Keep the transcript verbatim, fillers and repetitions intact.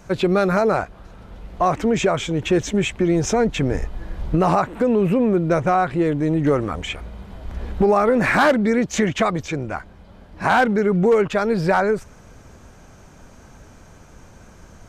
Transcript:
Ki mən hələ altmış yaşını keçmiş bir insan kimi nahaqqın uzun müddət ayaq yerdiyini görməmişəm. Bunların hər biri çirkab içində, hər biri bu ölkəni zəlil